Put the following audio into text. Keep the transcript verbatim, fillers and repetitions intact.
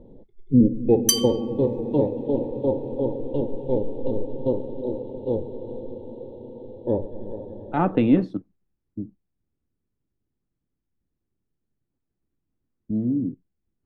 Ah, tem isso? Hum.